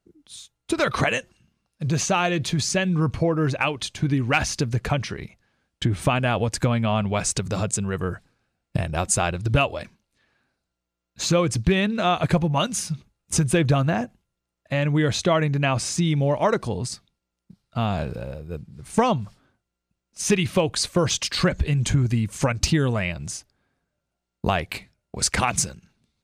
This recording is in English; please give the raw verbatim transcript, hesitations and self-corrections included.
to their credit, decided to send reporters out to the rest of the country to find out what's going on west of the Hudson River and outside of the Beltway. So it's been uh, a couple months since they've done that, and we are starting to now see more articles uh, from city folks' first trip into the frontier lands, like Wisconsin.